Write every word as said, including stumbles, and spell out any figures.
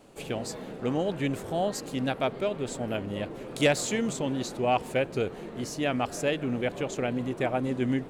Le monde d'une France qui n'a pas peur de son avenir, qui assume son histoire faite ici à Marseille, d'une ouverture sur la Méditerranée de multiples